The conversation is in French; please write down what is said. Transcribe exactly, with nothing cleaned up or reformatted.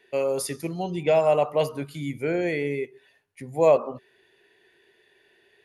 Heu, c'est tout le monde y gare à la place de qui il veut et tu vois? Donc